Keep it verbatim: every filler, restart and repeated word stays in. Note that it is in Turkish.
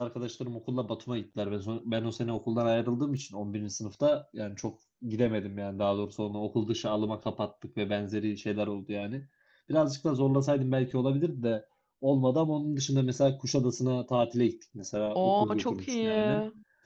arkadaşlarım okulda Batum'a gittiler. Ben, son, ben o sene okuldan ayrıldığım için on birinci sınıfta yani çok gidemedim yani, daha doğrusu onu okul dışı alıma kapattık ve benzeri şeyler oldu yani. Birazcık da zorlasaydım belki olabilirdi de olmadı, ama onun dışında mesela Kuşadası'na tatile gittik mesela, okul Oo çok götürmüştü iyi. yani.